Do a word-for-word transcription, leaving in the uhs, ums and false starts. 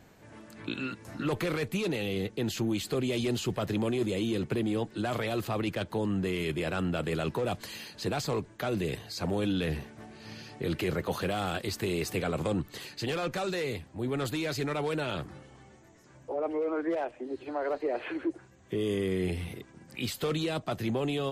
lo que retiene en su historia y en su patrimonio, de ahí el premio la Real Fábrica Conde de Aranda del Alcora. Será su alcalde, Samuel, eh, el que recogerá este, este galardón. Señor alcalde, muy buenos días y enhorabuena. Hola, muy buenos días y muchísimas gracias. Eh, historia, patrimonio